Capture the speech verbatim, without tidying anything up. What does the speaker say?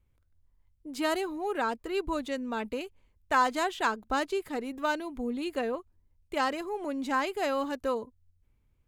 જ્યારે હું રાત્રિભોજન માટે તાજા શાકભાજી ખરીદવાનું ભૂલી ગયો ત્યારે હું મૂંઝાઈ ગયો હતો.